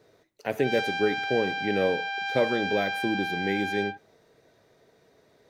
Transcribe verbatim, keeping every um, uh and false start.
I think that's a great point. You know, covering black food is amazing.